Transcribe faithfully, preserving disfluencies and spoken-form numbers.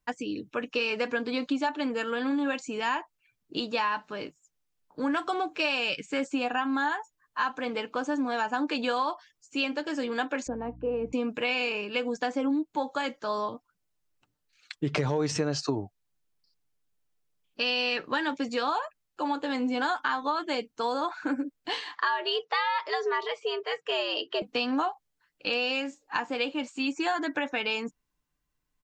fácil, porque de pronto yo quise aprenderlo en la universidad y ya pues uno como que se cierra más a aprender cosas nuevas, aunque yo siento que soy una persona que siempre le gusta hacer un poco de todo. ¿Y qué hobbies tienes tú? Eh, bueno, pues yo, como te menciono, hago de todo. Ahorita los más recientes que, que tengo es hacer ejercicio de preferencia